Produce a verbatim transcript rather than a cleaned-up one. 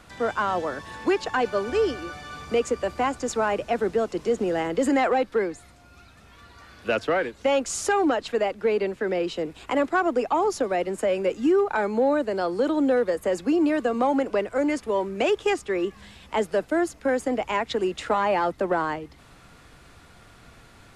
per hour, which I believe makes it the fastest ride ever built at Disneyland. Isn't that right, Bruce? That's right. It's... Thanks so much for that great information. And I'm probably also right in saying that you are more than a little nervous as we near the moment when Ernest will make history as the first person to actually try out the ride.